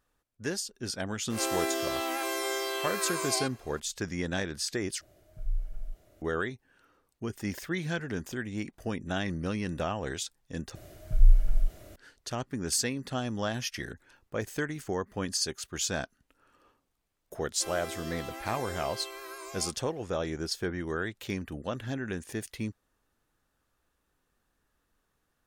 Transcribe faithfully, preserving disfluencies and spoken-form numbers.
This is Emerson Schwarzkopf. Hard surface imports to the United States with the three hundred thirty-eight point nine million dollars in t- topping the same time last year by thirty-four point six percent. Quartz slabs remained the powerhouse as the total value this February came to one hundred fifteen